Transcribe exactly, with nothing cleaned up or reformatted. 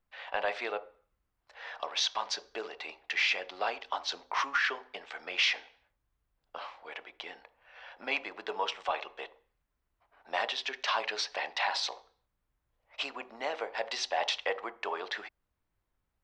And I feel a, a responsibility to shed light on some crucial information. Oh, where to begin? Maybe with the most vital bit. Magister Titus Van Tassel. He would never have dispatched Edward Doyle to